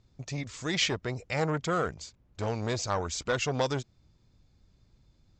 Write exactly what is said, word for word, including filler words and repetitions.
Guaranteed free shipping and returns. Don't miss our special Mother's